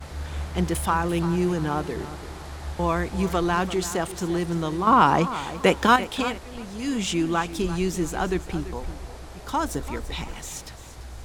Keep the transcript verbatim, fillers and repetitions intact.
and defiling you and others. Or you've allowed yourself to live in the lie that God can't really use you like he uses other people because of your past.